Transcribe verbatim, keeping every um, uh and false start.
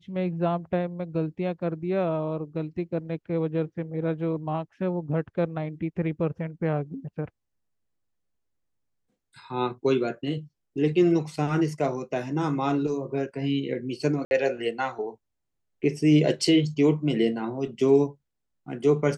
में exam time में गलतियां कर दिया, और गलती करने के वजह से मेरा जो मार्क्स है वो घट कर नाइन्टी थ्री परसेंट पे आ गया सर। हाँ कोई बात नहीं, लेकिन नुकसान इसका होता है ना, मान लो अगर कहीं एडमिशन वगैरह लेना हो, किसी अच्छे इंस्टीट्यूट में लेना हो, जो जो